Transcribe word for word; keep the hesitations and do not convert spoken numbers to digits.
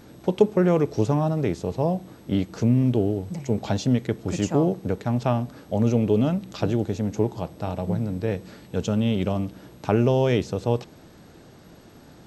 포트폴리오를 구성하는 데 있어서 이 금도 네. 좀 관심 있게 보시고 그쵸. 이렇게 항상 어느 정도는 가지고 계시면 좋을 것 같다라고 음. 했는데 여전히 이런 달러에 있어서